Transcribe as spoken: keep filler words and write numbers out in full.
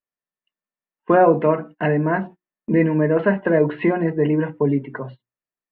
Fue autor, además, de numerosas traducciones de libros políticos.